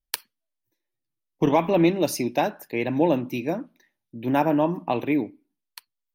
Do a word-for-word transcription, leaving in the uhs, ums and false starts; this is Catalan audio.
Probablement la ciutat, que era molt antiga, donava nom al riu.